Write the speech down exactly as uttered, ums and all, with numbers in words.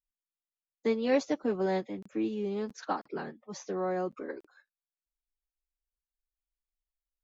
The nearest equivalent in pre-Union Scotland was the royal burgh.